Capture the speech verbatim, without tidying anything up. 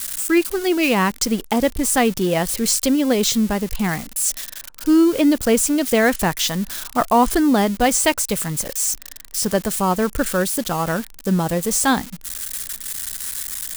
frequently react to the Oedipus idea through stimulation by the parents, who, in the placing of their affection, are often led by sex differences, so that the father prefers the daughter, the mother the son.